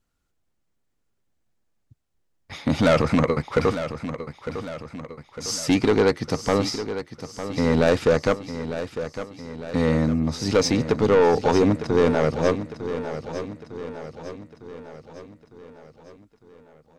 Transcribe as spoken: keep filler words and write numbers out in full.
La verdad no recuerdo, la verdad no recuerdo, la verdad no recuerdo. Sí, creo que era Crystal Palace. Sí, creo que era Crystal Palace. Eh, la F A Cup, eh, la F A Cup, eh, la eh, no sé si la seguiste, pero obviamente deben haber dado.